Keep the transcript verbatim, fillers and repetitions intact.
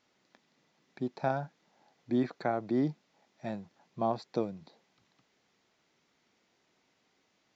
Pita Beef Galbi and Minestrone